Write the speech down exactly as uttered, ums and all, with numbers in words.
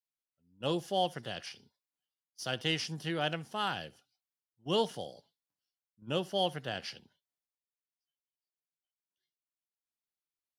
no fall protection. Citation to item five, willful, no fall protection.